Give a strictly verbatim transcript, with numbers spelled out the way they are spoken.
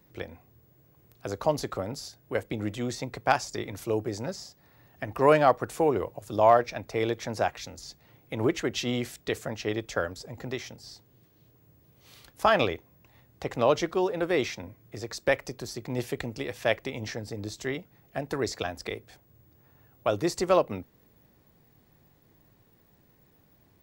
discipline. As a consequence, we have been reducing capacity in flow business and growing our portfolio of large and tailored transactions in which we achieve differentiated terms and conditions. Finally, technological innovation is expected to significantly affect the insurance industry and the risk landscape. While this development